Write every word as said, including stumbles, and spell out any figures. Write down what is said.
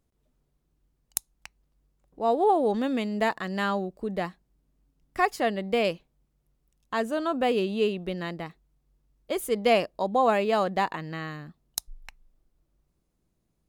wɔwoo wo memenda anaa wo kuda, ka kyerɛ no dɛ, adze no bɛyɛ yie bi nada, esi dɛ ɔbɔware yɛ wo da anaa.